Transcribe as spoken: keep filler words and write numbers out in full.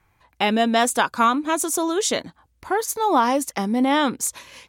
M M S dot com has a solution. Personalized M and M's.